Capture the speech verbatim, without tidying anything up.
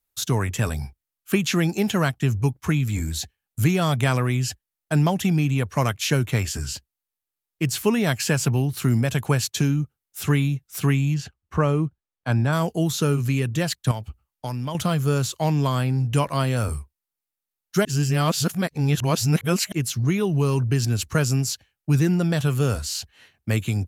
storytelling, featuring interactive book previews, V R galleries, and multimedia product showcases. It's fully accessible through MetaQuest two, three, threes, Pro, and now also via desktop on multiverse online dot i o. It's real-world business presence within the metaverse, making